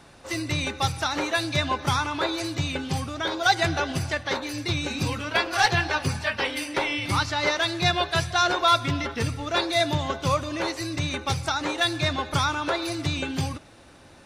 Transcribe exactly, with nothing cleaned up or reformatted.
పచ్చాని రంగేమో ప్రాణమయ్యింది మూడు రంగుల జెండ ముచ్చటయ్యింది మూడు రంగుల జెండ ముచ్చటయ్యింది ఆశాయ రంగేమో కష్టాలు బాబింది తెలుపు రంగేమో తోడు నిలిసింది పచ్చాని రంగేమో ప్రాణమయ్యింది